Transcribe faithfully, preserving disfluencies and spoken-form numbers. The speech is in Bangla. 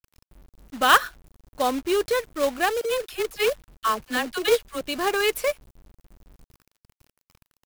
বাহ! কম্পিউটার প্রোগ্রামিং এর ক্ষেত্রে আপনার তো বেশ প্রতিভা রয়েছে।